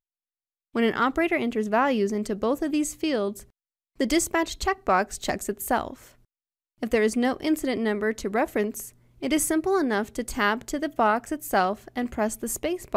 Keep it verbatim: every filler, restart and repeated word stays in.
When an operator enters values into both of these fields, the dispatch checkbox checks itself. If there is no incident number to reference, it is simple enough to tab to the box itself and press the space bar